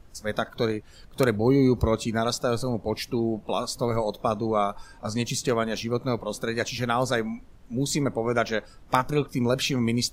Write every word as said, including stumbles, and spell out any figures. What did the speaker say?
sveta, ktoré, ktoré bojujú proti narastajúcemu počtu plastového odpadu a, a znečisťovania životného prostredia. Čiže naozaj musíme povedať, že patril k tým lepším ministrom